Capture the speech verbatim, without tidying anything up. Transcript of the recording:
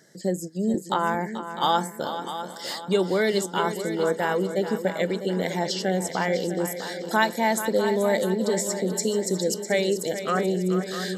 Because you are awesome. Your word is awesome, Lord God. We thank you for everything that has transpired in this podcast today, Lord. And we just continue to just praise and honor you